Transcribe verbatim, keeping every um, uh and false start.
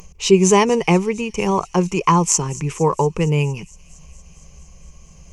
She examined every detail of the outside before opening it.